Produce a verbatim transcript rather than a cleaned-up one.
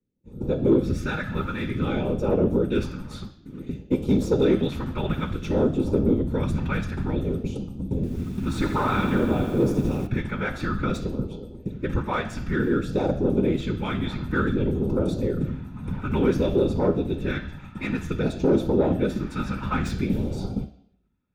that moves the static laminating ions out over a distance. It keeps the labels from building up the charges that move across the plastic rollers. The Super-Ion Air is the top pick of X-Air customers. It provides superior static elimination while using very little compressed air. The noise level is hard to detect, and it's the best choice for long distances and high speeds.